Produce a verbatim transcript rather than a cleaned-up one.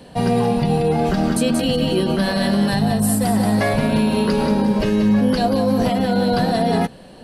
Did you by my side?